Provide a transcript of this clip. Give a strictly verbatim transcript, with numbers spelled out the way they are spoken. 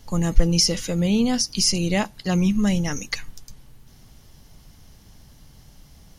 con aprendices femeninas y seguirá la misma dinámica.